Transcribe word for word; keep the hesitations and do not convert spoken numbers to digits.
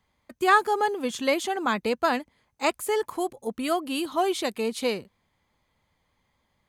પ્રત્યાગમન વિશ્લેષણ માટે પણ એક્સેલ ખૂબ ઉપયોગી હોઈ શકે છે.